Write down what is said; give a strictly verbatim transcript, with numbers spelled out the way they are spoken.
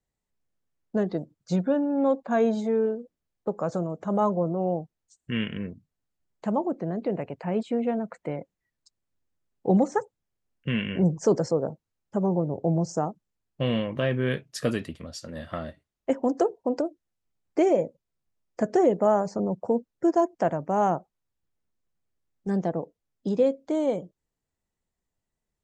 なんていう、自分の体重とか、その卵の、うんうん、卵ってなんていうんだっけ、体重じゃなくて、重さ、うんうん、うん、そうだそうだ。卵の重さ。うん、だいぶ近づいてきましたね。はい。え、本当本当で、例えば、そのコップだったらば、なんだろう、入れて、